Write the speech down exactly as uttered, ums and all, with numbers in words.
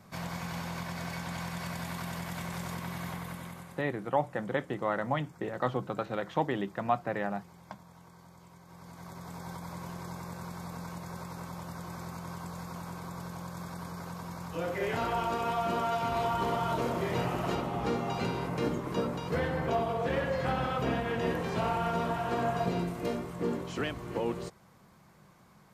teerida rohkem trepikoja remonti ja kasutada selleks sobilikke materjale. Shrimp boats.